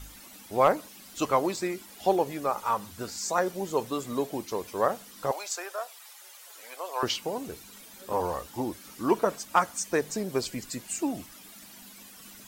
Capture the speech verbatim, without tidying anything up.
Right? So can we say, all of you now are disciples of this local church, right? Can we say that? You're not responding. All right, good. Look at Acts thirteen, verse fifty-two.